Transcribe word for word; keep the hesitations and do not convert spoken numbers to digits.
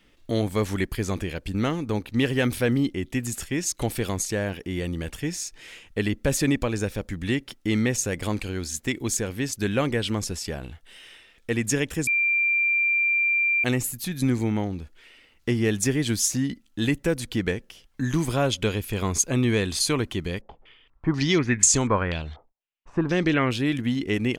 On va vous les présenter rapidement. Donc, Myriam Fahmy est éditrice, conférencière et animatrice. Elle est passionnée par les affaires publiques et met sa grande curiosité au service de l'engagement social. Elle est directrice à l'Institut du Nouveau Monde et elle dirige aussi L'État du Québec, l'ouvrage de référence annuel sur le Québec, publié aux éditions Boréal. Sylvain Bélanger, lui, est né